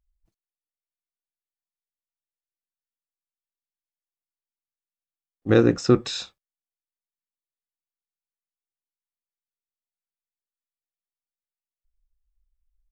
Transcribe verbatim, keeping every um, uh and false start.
basic suit.